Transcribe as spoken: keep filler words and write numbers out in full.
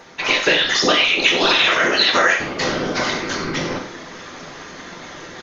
Get them playing whatever, whenever.